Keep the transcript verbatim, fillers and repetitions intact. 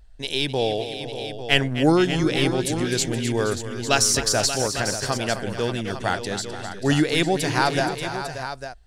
able, and were you able to do this when you were less successful or kind of coming up and building your practice? Were you able to have that